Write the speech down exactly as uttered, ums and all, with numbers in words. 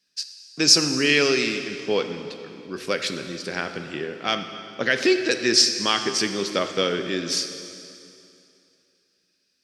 There's some really important reflection that needs to happen here. Um, like I think that this market signal stuff, though, is